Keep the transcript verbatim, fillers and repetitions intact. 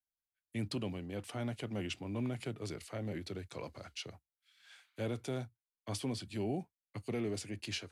Én tudom, hogy miért fáj neked, meg is mondom neked, azért fáj, mert ütöd egy kalapáccsal. Erre te azt mondod, hogy jó, akkor előveszek egy kisebb